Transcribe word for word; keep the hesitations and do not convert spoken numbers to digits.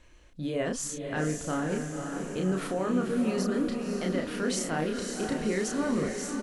Yes, I replied, in the form of amusement, and at first sight it appears harmless.